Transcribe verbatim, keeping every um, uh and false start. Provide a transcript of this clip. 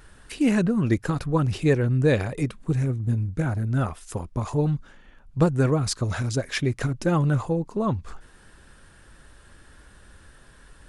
If he had only cut one here and there, it would have been bad enough for Pahom, but the rascal has actually cut down a whole clump.